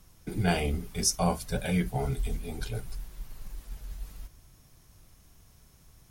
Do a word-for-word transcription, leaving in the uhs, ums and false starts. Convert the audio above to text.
The name is after Avon in England.